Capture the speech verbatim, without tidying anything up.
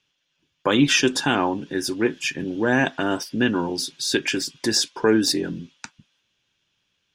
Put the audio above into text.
Baisha Town is rich in rare earth minerals such as dysprosium.